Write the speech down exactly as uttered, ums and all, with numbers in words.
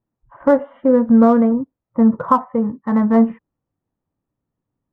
First she was moaning, then coughing, and eventually